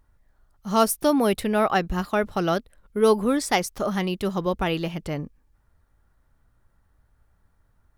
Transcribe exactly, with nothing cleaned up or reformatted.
হস্তমৈথুনৰ অভ্যাসৰ ফলত ৰঘুৰ স্বাস্থ্যহানিতো হব পাৰিলেহেঁতেন